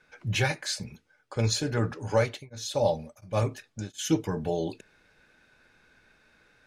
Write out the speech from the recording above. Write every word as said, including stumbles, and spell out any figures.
Jackson considered writing a song about the Super Bowl.